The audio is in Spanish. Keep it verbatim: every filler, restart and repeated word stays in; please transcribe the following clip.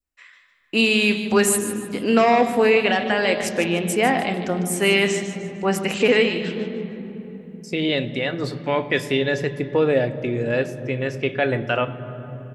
Y pues no fue grata la experiencia, entonces pues dejé de ir. Sí, entiendo. Supongo que sí, en ese tipo de actividades tienes que calentar